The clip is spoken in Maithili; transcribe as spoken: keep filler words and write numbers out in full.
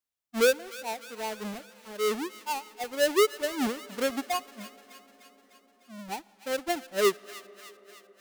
मेरे साथ रागमत आरोही आ अवरोही क्रम में द्रव्यता है। सरगम है